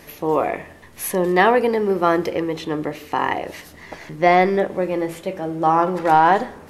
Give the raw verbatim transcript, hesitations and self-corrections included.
four. So now we're gonna move on to image number five. Then we're gonna stick a long rod